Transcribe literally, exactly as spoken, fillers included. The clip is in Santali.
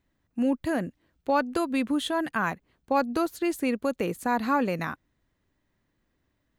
ᱢᱩᱴᱷᱟᱹᱱ ᱯᱚᱫᱽᱫᱚᱵᱤᱵᱷᱩᱥᱚᱬ ᱟᱨ ᱯᱚᱫᱽᱫᱚᱥᱨᱤ ᱥᱤᱨᱯᱟᱹ ᱛᱮᱭ ᱥᱟᱨᱦᱟᱣ ᱞᱮᱱᱟ ᱾